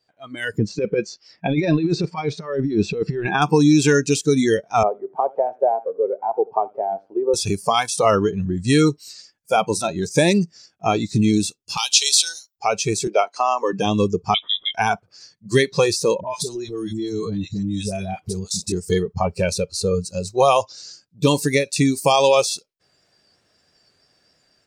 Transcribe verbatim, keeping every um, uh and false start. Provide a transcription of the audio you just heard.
American Snippets. And again, leave us a five-star review. So if you're an Apple user, just go to your uh, your podcast app or go to Apple Podcasts. Leave us a five-star written review. If Apple's not your thing, uh, you can use Podchaser, podchaser dot com, or download the Podchaser app. Great place to also leave a review, and you can use that app to listen to your favorite podcast episodes as well. Don't forget to follow us